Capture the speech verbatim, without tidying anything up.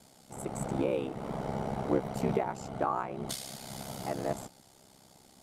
sixty-eight with two dash nine and an S